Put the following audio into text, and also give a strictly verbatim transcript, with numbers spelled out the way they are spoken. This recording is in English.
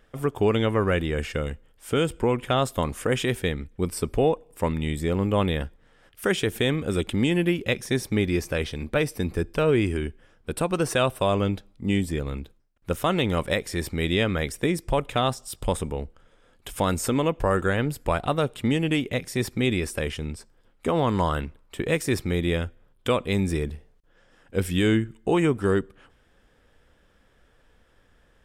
recording of a radio show, first broadcast on Fresh F M with support from New Zealand On Air. Fresh F M is a community access media station based in Te Tauihu, the top of the South Island, New Zealand. The funding of Access Media makes these podcasts possible. To find similar programs by other community access media stations, go online to access media dot n z. If you or your group